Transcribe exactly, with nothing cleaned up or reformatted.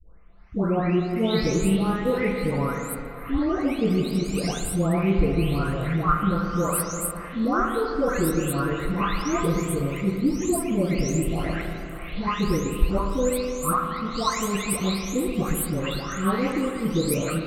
Warning Baby Monster Store. More information to explore Baby Monster National Store. National Store Baby Monster National Store is used to explore baby products. Captivating culture, arts, decoration, and skin stores, highlighting video and